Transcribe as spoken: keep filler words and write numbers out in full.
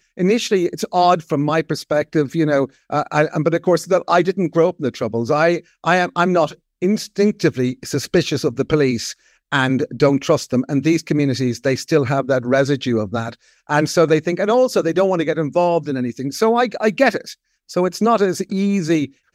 initially, it's odd from my perspective, you know, uh, I, but of course, that I didn't grow up in the Troubles. I, I am, I'm not instinctively suspicious of the police and don't trust them. And these communities, they still have that residue of that. And so they think, and also they don't want to get involved in anything. So I, I get it. So it's not as easy.